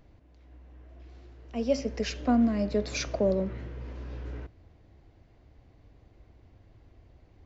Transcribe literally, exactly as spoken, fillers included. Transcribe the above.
А если ты шпана идет в школу